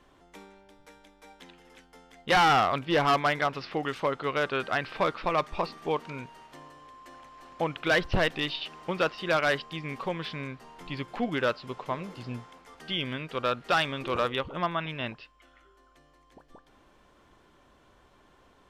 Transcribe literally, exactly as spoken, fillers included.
Ja, und wir haben ein ganzes Vogelvolk gerettet. Ein Volk voller Postboten. Und gleichzeitig unser Ziel erreicht, diesen komischen, diese Kugel da zu bekommen. Diesen Diamond oder Diamond oder wie auch immer man ihn nennt.